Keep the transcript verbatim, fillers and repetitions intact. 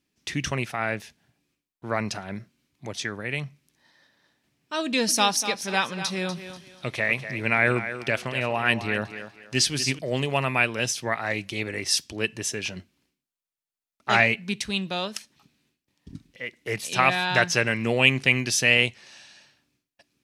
two twenty-five runtime. What's your rating? I would do a soft skip for that one too. Okay, okay. You and I are definitely, definitely aligned, aligned here. here. This was the only one on my list where I gave it a split decision. Like I between both? It, it's tough. Yeah. That's an annoying thing to say.